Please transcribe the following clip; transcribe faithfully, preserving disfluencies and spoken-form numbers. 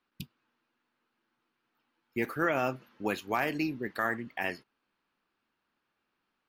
Yekhanurov was widely regarded as